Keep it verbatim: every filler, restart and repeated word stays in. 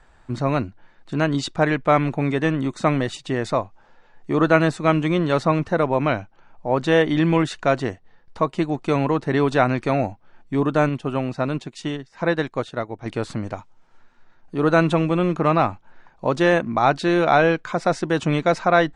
삼성은 지난 이십팔일 밤 공개된 육성 메시지에서 요르단에 수감 중인 여성 테러범을 어제 일몰시까지 터키 국경으로 데려오지 않을 경우 요르단 조종사는 즉시 살해될 것이라고 밝혔습니다. 요르단 정부는 그러나 어제 마즈 알 카사스베 중위가 살아있